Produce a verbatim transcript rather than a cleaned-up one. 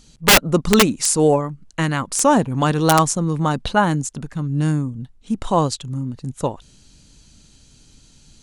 But the police or an outsider might allow some of my plans to become known. He paused a moment in thought.